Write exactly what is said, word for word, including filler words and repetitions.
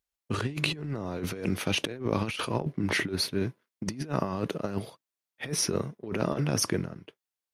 Regional werden verstellbare Schraubenschlüssel dieser Art auch Hesse oder anders genannt.